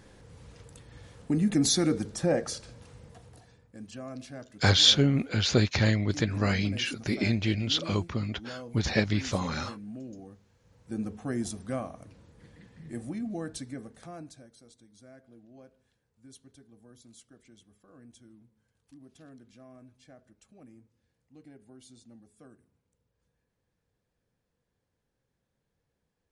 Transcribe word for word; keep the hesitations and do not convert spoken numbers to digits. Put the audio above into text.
When you consider the text in John chapter twelve, as soon as they came within range, the Indians opened with heavy fire. More than the praise of God. If we were to give a context as to exactly what this particular verse in Scripture is referring to, we would turn to John chapter twenty, looking at verses number thirty.